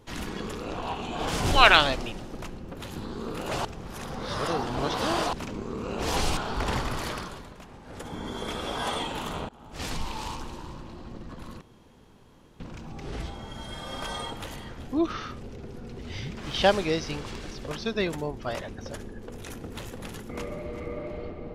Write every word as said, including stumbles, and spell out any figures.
Fuera de mí. Uff. Y ya me quedé sin cosas. Por suerte hay un bonfire acá cerca.